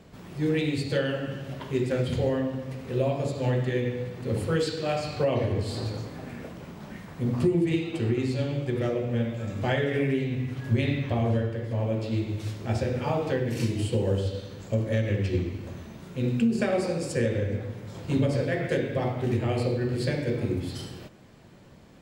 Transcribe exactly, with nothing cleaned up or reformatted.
During his term, he transformed Ilocos Norte to a first-class province, improving tourism development and pioneering wind power technology as an alternative source of energy. In two thousand seven, he was elected back to the House of Representatives